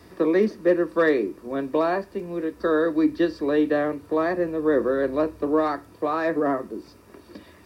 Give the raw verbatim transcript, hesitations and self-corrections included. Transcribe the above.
The least bit afraid. When blasting would occur, we'd just lay down flat in the river and let the rock fly around us.